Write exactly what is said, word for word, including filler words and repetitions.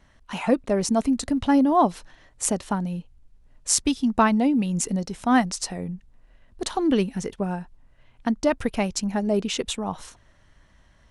"I hope there is nothing to complain of," said Fanny, speaking by no means in a defiant tone, but humbly, as it were, and deprecating her ladyship's wrath.